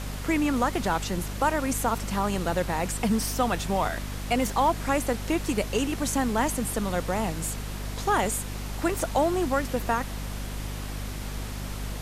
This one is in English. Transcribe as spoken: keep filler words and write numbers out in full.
premium luggage options, buttery soft Italian leather bags, and so much more. And is all priced at fifty to eighty percent less than similar brands. Plus, Quince only works with fact